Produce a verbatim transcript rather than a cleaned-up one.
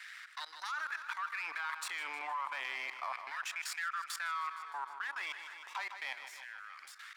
A lot of it harkening back to more of a, a marching snare drum sound, or really pipe band snare drums.